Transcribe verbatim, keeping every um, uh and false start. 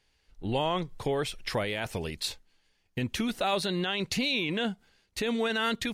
long course triathletes. In two thousand nineteen, Tim went on to